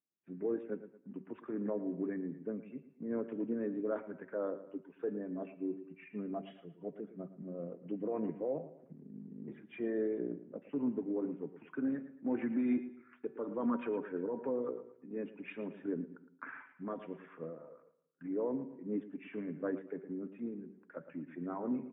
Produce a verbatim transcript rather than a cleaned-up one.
в бои сме допускали много големи издънки. Миналата година изиграхме така до последния мач, до включително и матч с Ботев на, на добро ниво. Мисля, че е абсурдно да говорим за отпускане. Може би все пак два мача в Европа, един изключително силен мач в Лион, едни изключителни двадесет и пет минути, както и финални.